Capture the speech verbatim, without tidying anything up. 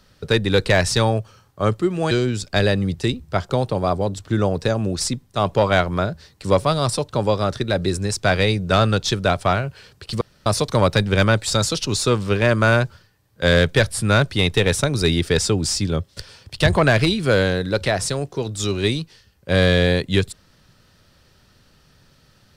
Peut-être des locations un peu moins à la nuitée. Par contre, on va avoir du plus long terme aussi temporairement, qui va faire en sorte qu'on va rentrer de la business pareil dans notre chiffre d'affaires, puis qui va faire en sorte qu'on va être vraiment puissant. Ça, je trouve ça vraiment euh, pertinent puis intéressant que vous ayez fait ça aussi, là. Puis quand on arrive, euh, location courte durée, euh, y a